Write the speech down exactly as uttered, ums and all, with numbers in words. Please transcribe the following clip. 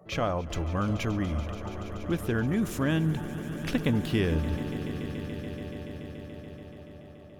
child to learn to read with their new friend, Clickin' Kid.